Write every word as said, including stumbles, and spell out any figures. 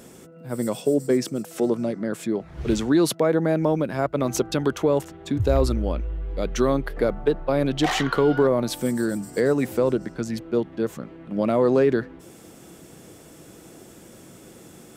having a whole basement full of nightmare fuel. But his real Spider-Man moment happened on September twelfth, two thousand one. Got drunk, got bit by an Egyptian cobra on his finger, and barely felt it because he's built different. And one hour later,